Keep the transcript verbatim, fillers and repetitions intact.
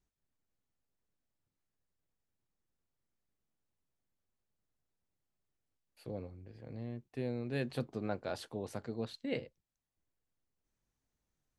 そうなんですよね。っていうので、ちょっとなんか試行錯誤して、